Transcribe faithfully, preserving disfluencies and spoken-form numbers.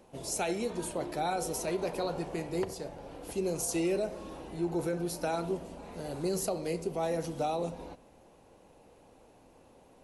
Sair de sua casa, sair daquela dependência financeira, e o governo do estado é, mensalmente vai ajudá-la